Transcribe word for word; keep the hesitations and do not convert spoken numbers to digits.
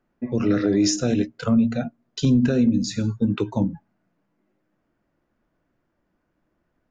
por la revista electrónica quinta dimensión punto com.